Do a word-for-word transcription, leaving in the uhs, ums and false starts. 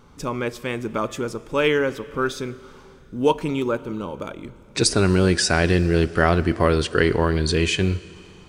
tell Mets fans about you as a player, as a person, what can you let them know about you? Just that I'm really excited and really proud to be part of this great organization.